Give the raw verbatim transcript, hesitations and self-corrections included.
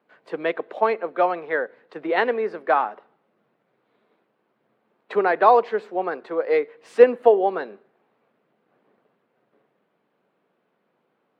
to make a point of going here to the enemies of God, to an idolatrous woman, to a sinful woman,